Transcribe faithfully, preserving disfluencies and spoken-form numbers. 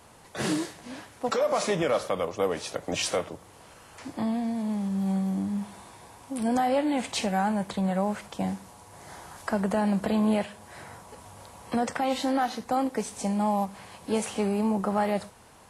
Когда последний раз тогда уж, давайте так, на чистоту? Ну, наверное, вчера на тренировке. Когда, например, ну, это, конечно, наши тонкости, но если ему говорят,